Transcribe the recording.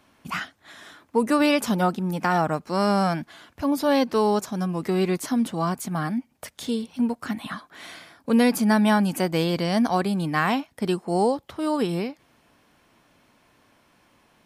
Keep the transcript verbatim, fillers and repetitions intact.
목요일 저녁입니다, 여러분. 평소에도 저는 목요일을 참 좋아하지만 특히 행복하네요. 오늘 지나면 이제 내일은 어린이날, 그리고 토요일,